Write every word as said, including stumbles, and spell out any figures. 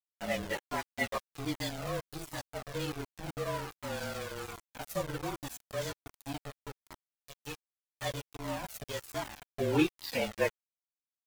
Oui, c'est exact.